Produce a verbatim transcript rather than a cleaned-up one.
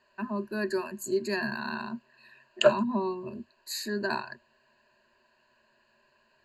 然后各种急诊啊，然后吃的。